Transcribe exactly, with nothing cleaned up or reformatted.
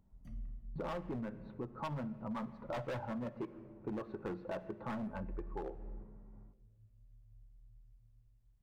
His arguments were common amongst other Hermetic philosophers at the time and before.